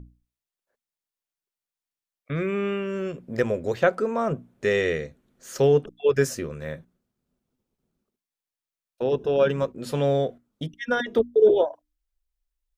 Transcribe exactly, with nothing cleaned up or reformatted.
うーん、でもごひゃくまんって相当ですよね。相当あります。その、行けないところは、